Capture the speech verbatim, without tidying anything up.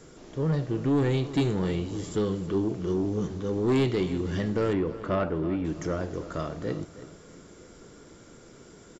Don't have to do anything. So the, the, the way that you handle your car, the way you drive your car, that